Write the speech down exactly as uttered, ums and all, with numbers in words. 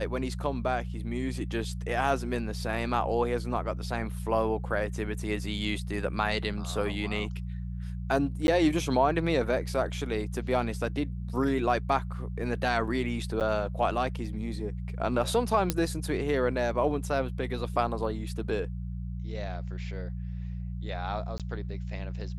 when he's come back, his music just, it hasn't been the same at all. He has not got the same flow or creativity as he used to that made him oh, so unique. Wow. And yeah, you just reminded me of X, actually, to be honest. I did really, like, back in the day, I really used to uh, quite like his music. And I sometimes listen to it here and there, but I wouldn't say I'm as big as a fan as I used to be. Yeah, for sure. Yeah, I, I was a pretty big fan of his